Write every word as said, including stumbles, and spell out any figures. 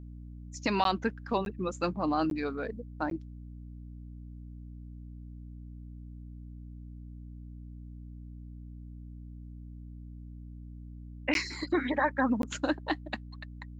İşte mantık konuşmasın falan diyor böyle sanki. Bir dakika nasıl?